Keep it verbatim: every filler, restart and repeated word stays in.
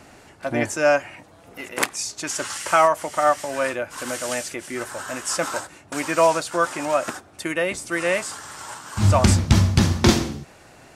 I think yeah. it's a, it's just a powerful, powerful way to, to make a landscape beautiful, and it's simple. And we did all this work in what, two days, three days? It's awesome.